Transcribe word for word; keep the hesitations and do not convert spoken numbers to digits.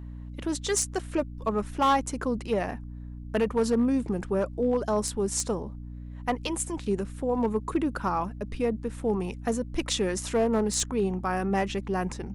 It was just the flip of a fly-tickled ear, but it was a movement where all else was still, and instantly the form of a kudu cow appeared before me as a picture is thrown on a screen by a magic lantern.